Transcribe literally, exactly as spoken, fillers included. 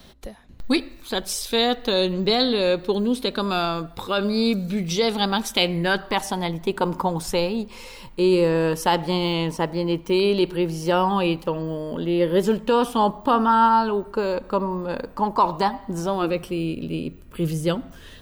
Oui, satisfaite. Une belle, pour nous, c'était comme un premier budget, vraiment, que c'était notre personnalité comme conseil. Et euh, ça a bien ça a bien été. Les prévisions et ton, les résultats sont pas mal au, comme concordants, disons, avec les, les prévisions.